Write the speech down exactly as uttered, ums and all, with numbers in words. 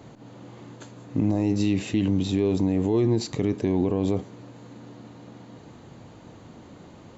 найди фильм звездные войны скрытая угроза